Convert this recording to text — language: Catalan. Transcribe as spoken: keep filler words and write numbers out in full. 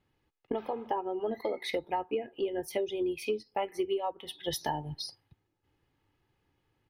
No comptava amb una col·lecció pròpia i en els seus inicis va exhibir obres prestades.